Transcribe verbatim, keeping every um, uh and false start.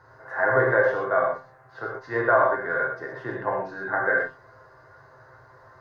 才会再收到接到这个简讯通知他在